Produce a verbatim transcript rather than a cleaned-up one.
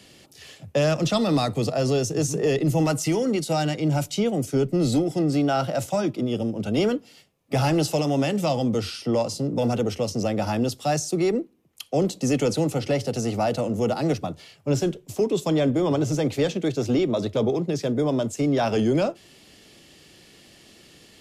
Äh, und schauen wir, Markus, also es ist äh, Informationen, die zu einer Inhaftierung führten, suchen Sie nach Erfolg in Ihrem Unternehmen. Geheimnisvoller Moment, warum, beschlossen, warum hat er beschlossen, sein Geheimnis preiszugeben? Und die Situation verschlechterte sich weiter und wurde angespannt. Und es sind Fotos von Jan Böhmermann. Es ist ein Querschnitt durch das Leben. Also ich glaube, unten ist Jan Böhmermann zehn Jahre jünger.